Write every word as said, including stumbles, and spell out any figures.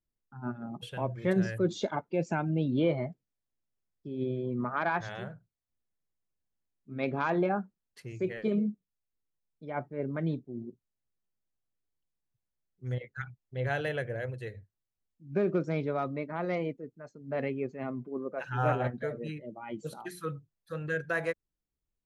हाँ, क्वेश्चन पूछा ऑप्शंस है। कुछ आपके सामने ये है कि महाराष्ट्र, हाँ। मेघालय, ठीक है। सिक्किम या फिर मणिपुर। मेघा मेघालय लग रहा है मुझे। बिल्कुल सही जवाब, मेघालय। ये तो इतना सुंदर है कि उसे हम पूर्व का हाँ, स्विट्जरलैंड कह क्योंकि देते हैं भाई उसकी साहब। सु, सुंदरता के